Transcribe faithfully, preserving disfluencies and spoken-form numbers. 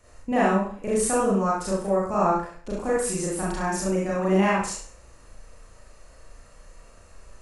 No, it is seldom locked till four o'clock. The clerks use it sometimes when they go in and out.